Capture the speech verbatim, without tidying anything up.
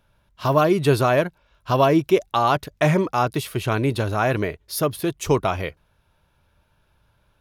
ہوائی جزائر ہوائی کے آٹھ اہم آتش فشانی جزائر میں سب سے چھوٹا ہے۔